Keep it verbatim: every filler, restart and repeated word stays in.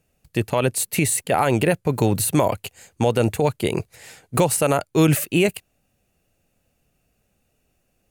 åttiotalets tyska angrepp på god smak, Modern Talking. Gossarna Ulf Ek